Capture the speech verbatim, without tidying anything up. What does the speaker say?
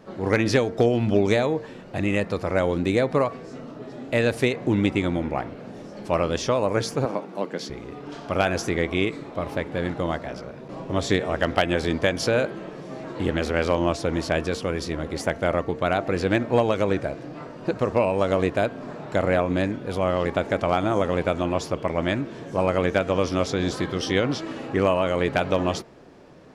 Organitzeu com vulgueu, aniré tot arreu on digueu, però he de fer un míting a Montblanc. Fora d'això, la resta, el que sigui. Per tant, estic aquí perfectament com a casa. Home, sí, la campanya és intensa i, a més a més, el nostre missatge és claríssim. Aquí es tracta de recuperar precisament la legalitat. Però la legalitat que realment és la legalitat catalana, la legalitat del nostre Parlament, la legalitat de les nostres institucions i la legalitat del nostre